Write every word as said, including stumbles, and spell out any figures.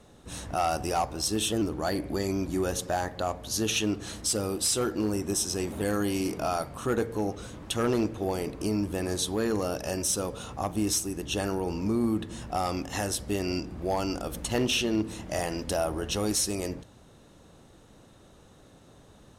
Uh, the opposition, the right-wing U S-backed opposition. So certainly this is a very uh, critical turning point in Venezuela, and so obviously the general mood um, has been one of tension and uh, rejoicing and